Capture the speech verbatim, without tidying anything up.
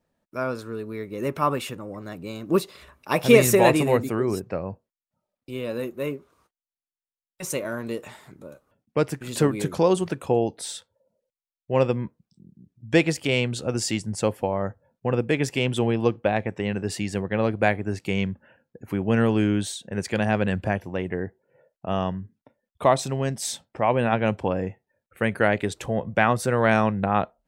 That was a really weird game. They probably shouldn't have won that game. Which I can't I mean, say Baltimore that either. Threw it though. Yeah, they they. I guess they earned it, but. But to to, to close with the Colts, one of the biggest games of the season so far. One of the biggest games when we look back at the end of the season. We're going to look back at this game if we win or lose, and it's going to have an impact later. Um, Carson Wentz probably not going to play. Frank Reich is to- bouncing around, not